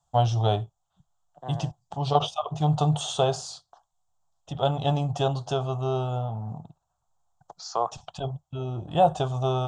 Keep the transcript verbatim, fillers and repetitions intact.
mais joguei. E Uhum. tipo, os jogos estavam- tinham tanto sucesso. Tipo, a, a Nintendo teve de. Só. Tipo, teve de. Yeah, teve de